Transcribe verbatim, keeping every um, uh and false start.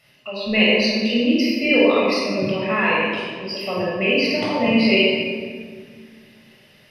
Als mens moet je niet veel angst hebben voor haaien, want ze vangen meestal alleen zeewier.